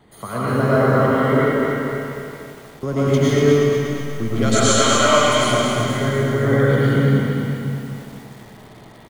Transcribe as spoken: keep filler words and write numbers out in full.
Finally, bloody two, we just